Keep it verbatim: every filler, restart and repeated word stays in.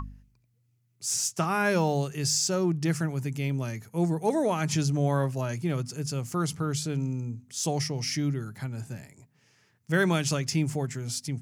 style is so different with a game like Over Overwatch is more of like, you know, it's it's a first person social shooter kind of thing. Very much like Team Fortress, Team